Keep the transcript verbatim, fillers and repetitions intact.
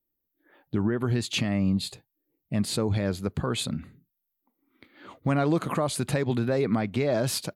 The river has changed, and so has the person. When I look across the table today at my guest,